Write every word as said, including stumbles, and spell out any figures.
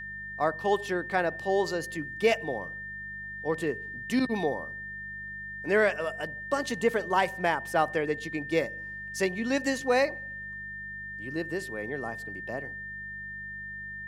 Our culture kind of pulls us to get more or to do more. And there are a, a bunch of different life maps out there that you can get, saying you live this way, you live this way, and your life's going to be better.